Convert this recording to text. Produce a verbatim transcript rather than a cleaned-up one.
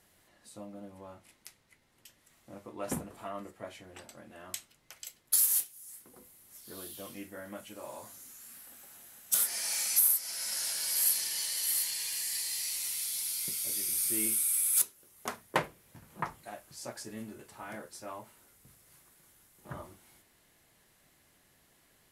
So I'm going to uh, I'm going to put less than a pound of pressure in it right now. Really don't need very much at all. As you can see, that sucks it into the tire itself. Um,